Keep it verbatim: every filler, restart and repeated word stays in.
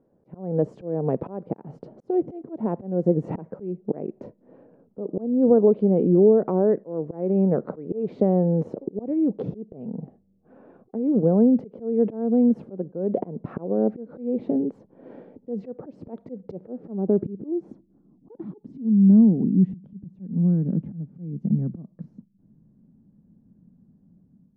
telling this story on my podcast. So I think what happened was exactly right. But when you were looking at your art or writing or creations, what are you keeping? Are you willing to kill your darlings for the good and power of your creations? Does your perspective differ from other people's? What helps you know you should keep a certain word or turn of phrase in your books?